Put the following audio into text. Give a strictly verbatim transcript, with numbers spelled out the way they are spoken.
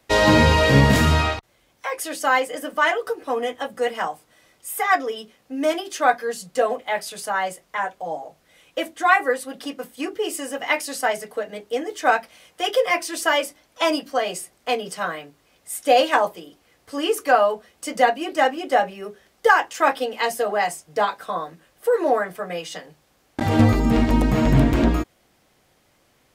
Exercise is a vital component of good health. Sadly, many truckers don't exercise at all. If drivers would keep a few pieces of exercise equipment in the truck, they can exercise any place, anytime. Stay healthy. Please go to w w w dot trucking s o s dot com for more information.